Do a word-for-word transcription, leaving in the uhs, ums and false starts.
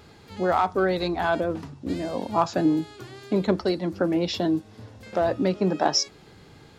We're operating out of, you know, often incomplete information, but making the best